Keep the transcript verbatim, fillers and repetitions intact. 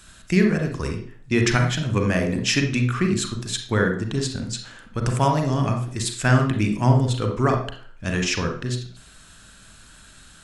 Theoretically, the attraction of a magnet should decrease with the square of the distance, but the falling off is found to be almost abrupt at a short distance.